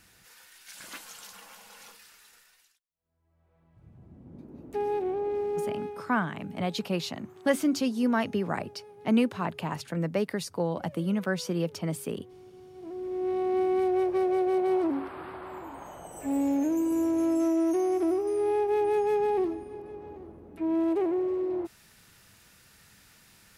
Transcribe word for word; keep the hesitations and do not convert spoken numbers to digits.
Crime and education. Listen to You Might Be Right, a new podcast from the Baker School at the University of Tennessee.